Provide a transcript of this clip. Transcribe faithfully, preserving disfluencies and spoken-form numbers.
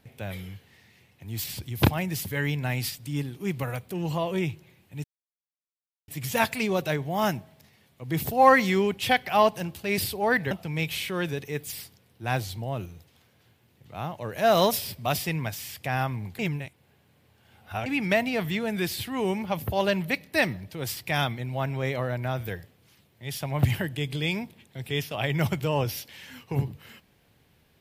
them, and you you find this very nice deal. Uy, baratuha, uy. And it's exactly what I want. But before you check out and place order, to make sure that it's lasmol. Diba? Or else, basin mas scam. Maybe many of you in this room have fallen victim to a scam in one way or another. Okay, some of you are giggling. Okay, so I know those who